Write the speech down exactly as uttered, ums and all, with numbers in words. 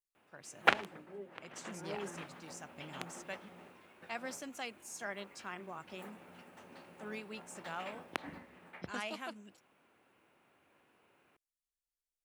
person. It's just yeah. easy to do something else. But ever since I started time blocking three weeks ago, I have